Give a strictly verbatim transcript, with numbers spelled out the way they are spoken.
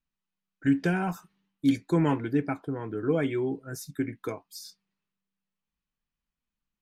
Plus tard, il commande le département de l'Ohio ainsi que du corps.